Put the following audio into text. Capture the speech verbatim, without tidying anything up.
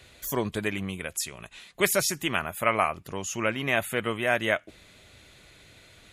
fronte dell'immigrazione. Questa settimana, fra l'altro, sulla linea ferroviaria